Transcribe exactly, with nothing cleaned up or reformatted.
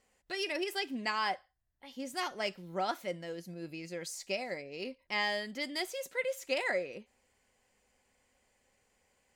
But, you know, he's, like, not, he's not, like, rough in those movies or scary. And in this, he's pretty scary.